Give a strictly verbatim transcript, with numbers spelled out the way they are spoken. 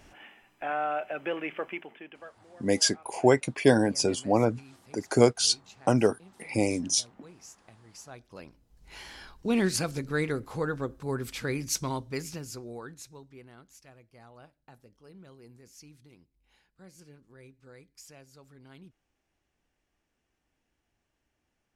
uh, ability for people to divert more. Makes a quick appearance as one of the cooks under Haynes. Waste and recycling. Winners of the Greater Corder Brook Board of Trade Small Business Awards will be announced at a gala at the Glen Mill Inn this evening. President Ray Brake says over ninety